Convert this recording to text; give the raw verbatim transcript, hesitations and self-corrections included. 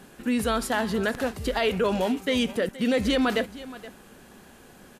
prise en charge nag ci ay doomam te it dina jéem a def